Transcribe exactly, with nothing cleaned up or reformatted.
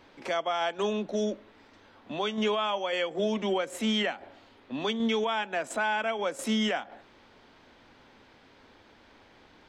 gabaninku mun yi wa wa yahudu wasiya mun yi wa nasara wasiya